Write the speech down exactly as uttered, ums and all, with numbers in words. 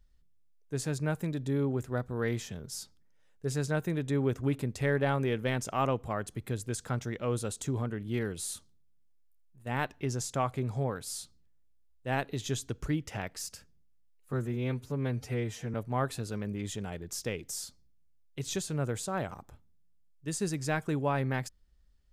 This has nothing to do with reparations. This has nothing to do with we can tear down the advanced auto parts because this country owes us two hundred years. That is a stalking horse. That is just the pretext for the implementation of Marxism in these United States. It's just another psyop. This is exactly why Max